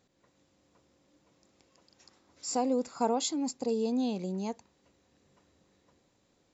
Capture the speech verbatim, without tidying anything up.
салют хорошее настроение или нет